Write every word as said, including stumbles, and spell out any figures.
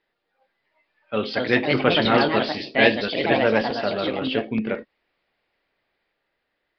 El secret professional persisteix després d'haver cessat la relació contractual.